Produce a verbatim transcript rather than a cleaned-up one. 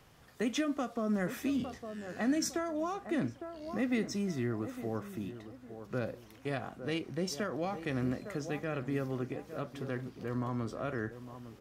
They jump up on their feet and they start walking. Maybe it's easier with four feet, but yeah, they, they start walking, and because they got to be able to get up to their, their mama's udder.